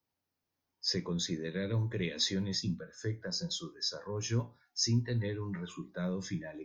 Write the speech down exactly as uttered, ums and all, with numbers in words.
Se consideraron creaciones imperfectas en su desarrollo, sin tener un resultado final exacto.